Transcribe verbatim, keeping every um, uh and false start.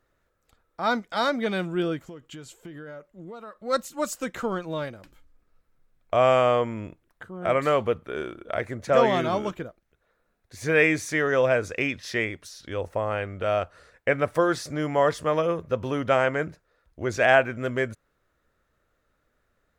I'm I'm gonna really quick just figure out what are what's what's the current lineup. Um, current... I don't know, but uh, I can tell you. Go on, I'll look it up. Today's cereal has eight shapes. You'll find, uh, and the first new marshmallow, the Blue Diamond, was added in the mid.